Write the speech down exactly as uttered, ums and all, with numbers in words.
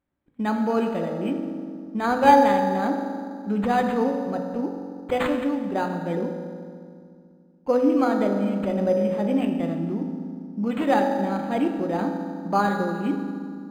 ನಂಬೋರಿಗಳಲ್ಲಿ ನಾಗಾಲ್ಯಾಂಡ್ನ ರುಜಾಜೋ ಮತ್ತು ತೆಸಜು ಗ್ರಾಮಗಳು, ಕೊಹಿಮಾದಲ್ಲಿ ಜನವರಿ ಹದಿನೆಂಟರಂದು, ಗುಜರಾತ್ನ ಹರಿಪುರ, ಬಾರ್ಡೋಲಿ,